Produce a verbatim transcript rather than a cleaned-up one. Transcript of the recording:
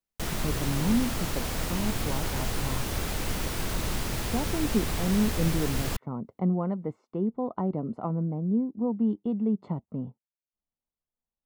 Take a moment to subscribe to our podcast. Step into any Indian restaurant and one of the staple items on the menu will be idli chutney.